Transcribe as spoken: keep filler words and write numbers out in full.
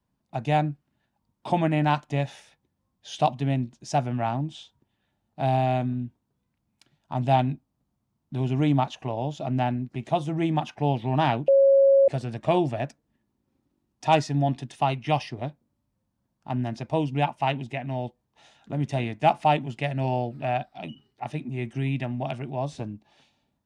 again, coming in active, stopped him in seven rounds. Um, and then there was a rematch clause. And then because the rematch clause run out, because of the COVID, Tyson wanted to fight Joshua. And then supposedly that fight was getting all... Let me tell you, that fight was getting all... Uh, I, I think they agreed on whatever it was. And